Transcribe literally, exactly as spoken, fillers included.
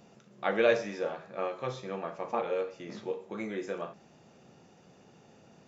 I realize this ah uh cause you know my fa~ father he's work working medicine mah